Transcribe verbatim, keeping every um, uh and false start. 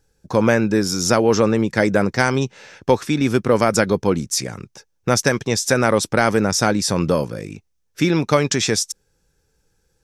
komendy z założonymi kajdankami, po chwili wyprowadza go policjant. Następnie scena rozprawy na sali sądowej. Film kończy się z